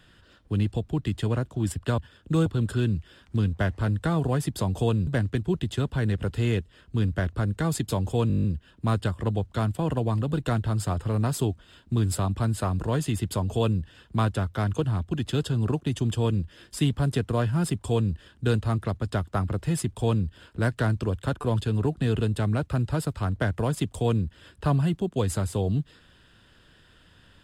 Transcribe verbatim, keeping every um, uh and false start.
วันนี้พบผู้ติดเชื้อไวรัสโควิด สิบเก้า โดยเพิ่มขึ้น หนึ่งหมื่นแปดพันเก้าร้อยสิบสอง คนแบ่งเป็นผู้ติดเชื้อภายในประเทศ หนึ่งหมื่นแปดพันเก้าสิบสอง คนมาจากระบบการเฝ้าระวังและบริการทางสาธารณสุข หนึ่งหมื่นสามพันสามร้อยสี่สิบสอง คนมาจากการค้นหาผู้ติดเชื้อเชิงรุกในชุมชน สี่พันเจ็ดร้อยห้าสิบ คนเดินทางกลับมาจากต่างประเทศสิบคนและการตรวจคัดกรองเชิงรุกในเรือนจำและทัณฑสถานแปดร้อยสิบคนทำให้ผู้ป่วยสะสม